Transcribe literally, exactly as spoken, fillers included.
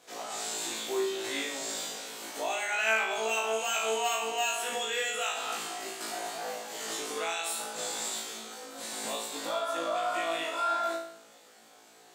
Depois de Rio. Bora, galera, vamos lá, vamos lá, vamos lá, vamos lá, sem moleza. Segura o braço. Nosso campeão aí.